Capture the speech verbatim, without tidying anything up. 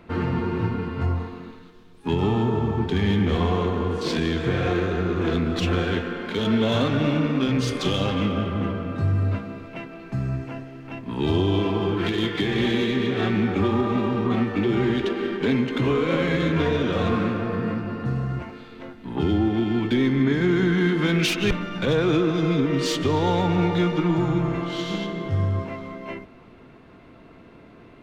Wo die Nordseewellen trecken an den Strand, wo die Gehenblumen blüht in grüne Land, wo die Möwen schrie hell im Sturmgebrüß.